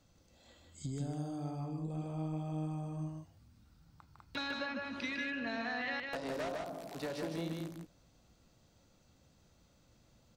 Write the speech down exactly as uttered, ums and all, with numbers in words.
Ya Allah. Daerah Jashumi